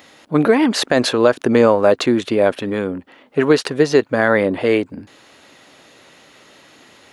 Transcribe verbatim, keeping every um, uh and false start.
When Graham Spencer left the mill that Tuesday afternoon, it was to visit Marion Hayden.